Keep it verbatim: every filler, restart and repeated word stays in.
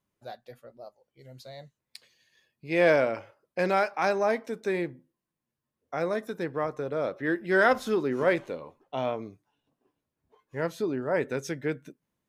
that different level. You know what I'm saying? Yeah. And I, I like that they, I like that they brought that up. You're, you're absolutely right though. Um, you're absolutely right. That's a good, th-